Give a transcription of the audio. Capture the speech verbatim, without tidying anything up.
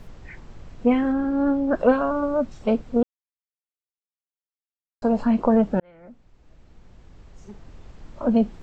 いやー、うわー、素敵。それ最高ですね。めっ